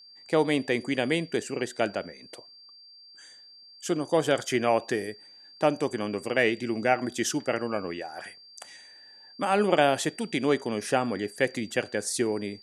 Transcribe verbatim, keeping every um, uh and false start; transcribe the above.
che aumenta inquinamento e surriscaldamento. Sono cose arcinote, tanto che non dovrei dilungarmici su per non annoiare. Ma allora, se tutti noi conosciamo gli effetti di certe azioni,